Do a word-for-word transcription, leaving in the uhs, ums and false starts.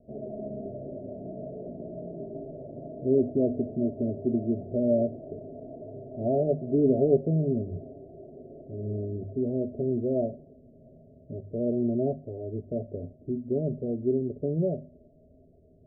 Looks like it's making a pretty good pass. I'll have to do the whole thing and, and see how it turns out. If that ain't enough, I'll just have to keep going until I get him to clean up.